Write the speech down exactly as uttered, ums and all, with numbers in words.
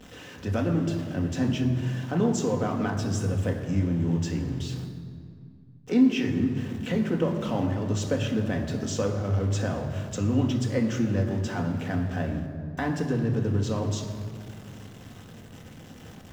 development and retention, and also about matters that affect you and your teams. In June, Caterer dot com held a special event at the Soho Hotel to launch its entry-level talent campaign and to deliver the results